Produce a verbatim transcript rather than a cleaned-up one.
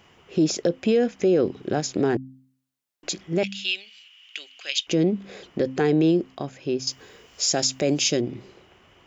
His appeal failed last month, which led him to question the timing of his suspension.